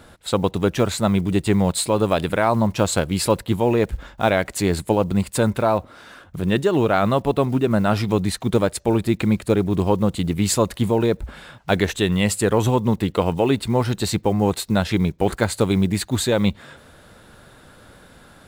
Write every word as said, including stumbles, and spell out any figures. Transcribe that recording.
V sobotu večer s nami budete môcť sledovať v reálnom čase výsledky volieb a reakcie z volebných centrál. V nedeľu ráno potom budeme naživo diskutovať s politikmi, ktorí budú hodnotiť výsledky volieb. Ak ešte nie ste rozhodnutí, koho voliť, môžete si pomôcť našimi podcastovými diskusiami.